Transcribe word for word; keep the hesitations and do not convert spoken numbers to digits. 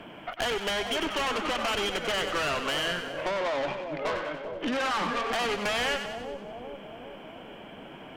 Hey, man, get us on to somebody in the background, man. Hold on. Yeah. Hey, man.